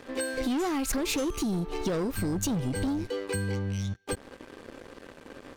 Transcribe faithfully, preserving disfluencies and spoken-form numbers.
鱼儿从水底游浮进于冰。